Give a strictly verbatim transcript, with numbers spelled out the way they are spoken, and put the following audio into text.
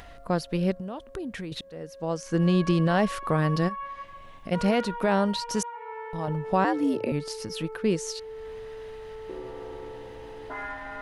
Crosby had not been treated as was the needy knife grinder, and had ground to sit on while he urged his request.